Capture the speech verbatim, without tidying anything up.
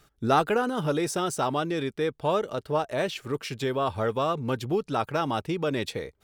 લાકડાનાં હલેસાં સામાન્ય રીતે ફર અથવા ઍશ વૃક્ષ જેવા હળવા, મજબૂત લાકડામાંથી બને છે.